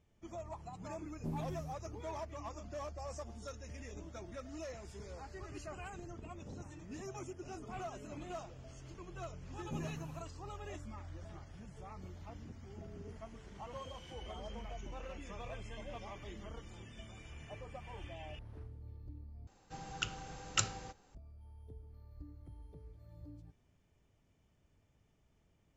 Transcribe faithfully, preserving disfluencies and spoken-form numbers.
هذا هذا هذا هذا على صفحة وزارة الداخلية هذا بتاعه يا ولاية يا سوري. عشان اللي شرعان هنا وتعمل خصوصي. ليه ما شفت الناس على هذا لا. شفتوا من ده. والله ما لقيتهم خلاص والله ما نسمع. يسمع. نزع من الحبل وخمس الله فوق. برا برا طبعا في برا. هذا فوق.